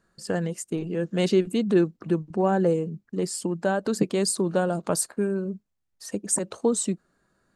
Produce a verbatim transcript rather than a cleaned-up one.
C'est en extérieur. Mais j'évite de, de boire les, les sodas, tout ce qui est soda là, parce que c'est c'est trop sucré.